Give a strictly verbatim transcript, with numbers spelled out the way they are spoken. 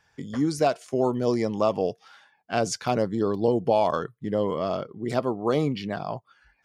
use that four million level as kind of your low bar. You know, uh, we have a range now.